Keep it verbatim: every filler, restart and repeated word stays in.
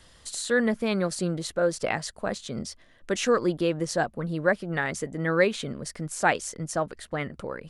Sir Nathaniel seemed disposed to ask questions, but shortly gave this up when he recognized that the narration was concise and self-explanatory.